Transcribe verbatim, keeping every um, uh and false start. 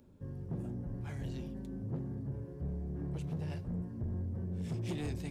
Where is he? Where's my dad? He didn't think